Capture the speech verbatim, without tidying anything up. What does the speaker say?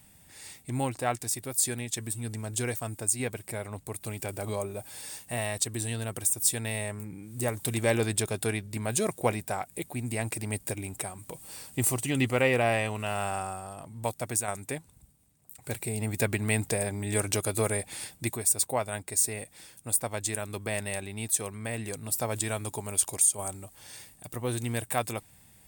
In molte altre situazioni c'è bisogno di maggiore fantasia per creare un'opportunità da gol, eh, c'è bisogno di una prestazione di alto livello dei giocatori di maggior qualità e quindi anche di metterli in campo. L'infortunio di Pereira è una botta pesante, perché inevitabilmente è il miglior giocatore di questa squadra, anche se non stava girando bene all'inizio, o meglio non stava girando come lo scorso anno. A proposito di mercato, la